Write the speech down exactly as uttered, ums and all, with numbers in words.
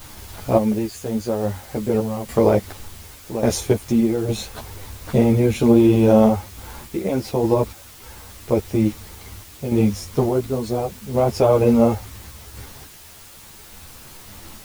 Um, these things are have been around for like the last fifty years, and usually uh, the ends hold up, but the and these, the wood goes out, rots out in the